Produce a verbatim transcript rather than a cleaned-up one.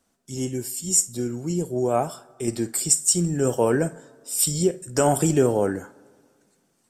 Il est le fils de Louis Rouart et de Christine Le Roll, fille d'Henri Le Roll.